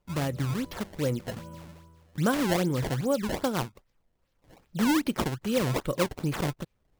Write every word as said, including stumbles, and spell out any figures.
באדיבות הקוונטה. מה היה לנו השבוע בספרד? דיון תקשורתי על השפעות כניסת